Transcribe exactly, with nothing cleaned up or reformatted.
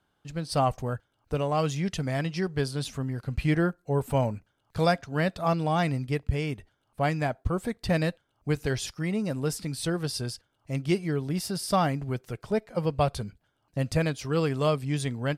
management software that allows you to manage your business from your computer or phone. Collect rent online and get paid. Find that perfect tenant with their screening and listing services and get your leases signed with the click of a button. And tenants really love using Rent